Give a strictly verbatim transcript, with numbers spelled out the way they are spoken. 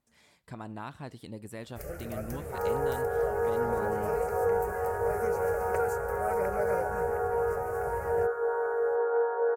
kann man nachhaltig in der Gesellschaft Dinge nur verändern, wenn man...